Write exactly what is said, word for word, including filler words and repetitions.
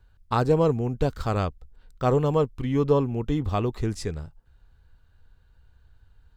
আজ আমার মনটা খারাপ কারণ আমার প্রিয় দল মোটেই ভালো খেলছে না।